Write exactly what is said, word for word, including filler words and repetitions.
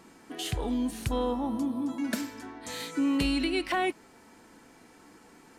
重逢。你离开